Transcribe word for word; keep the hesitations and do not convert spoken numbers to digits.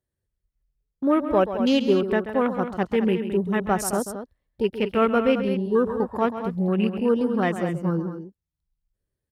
মোৰ পত্নীৰ দেউতাকৰ হঠাতে মৃত্যু হোৱাৰ পাছত তেখেতৰ বাবে দিনবোৰ শোকত ধুঁৱলি কুঁৱলী হোৱা যেন হ'ল।